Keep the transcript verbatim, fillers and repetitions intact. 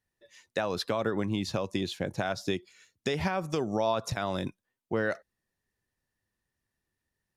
Dallas Goedert, when he's healthy, is fantastic. They have the raw talent where